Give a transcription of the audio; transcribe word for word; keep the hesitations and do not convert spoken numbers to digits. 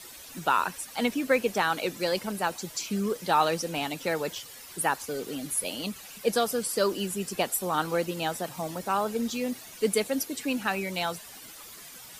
box. And if you break it down, it really comes out to two dollars a manicure, which is absolutely insane. It's also so easy to get salon-worthy nails at home with Olive and June. The difference between how your nails